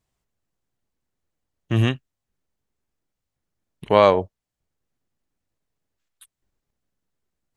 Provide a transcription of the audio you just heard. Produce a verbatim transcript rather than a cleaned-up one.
Mhm. Waouh.